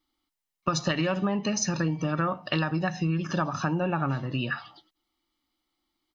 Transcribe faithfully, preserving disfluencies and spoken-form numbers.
Posteriormente se reintegró en la vida civil trabajando en la ganadería.